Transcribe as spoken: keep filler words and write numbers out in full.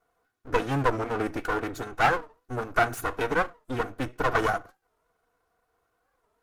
de llinda monolítica horitzontal, muntants de pedra i ampit treballat.